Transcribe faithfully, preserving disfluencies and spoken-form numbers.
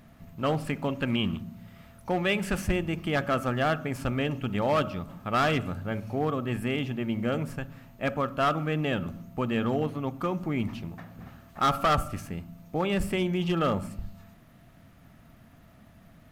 Não se contamine. Convença-se de que agasalhar pensamento de ódio, raiva, rancor ou desejo de vingança é portar um veneno poderoso no campo íntimo. Afaste-se. Ponha-se em vigilância.